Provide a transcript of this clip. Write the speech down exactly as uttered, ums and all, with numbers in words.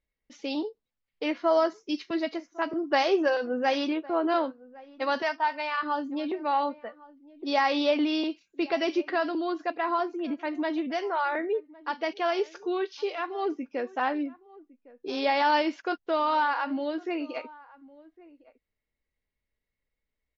Assim, ele falou assim, e, tipo, já tinha se passado uns dez anos. Aí ele falou, não, eu vou tentar ganhar a Rosinha de volta. E aí ele fica dedicando música pra Rosinha. Ele faz uma dívida enorme até que ela escute a música, sabe? E aí ela escutou a, a música.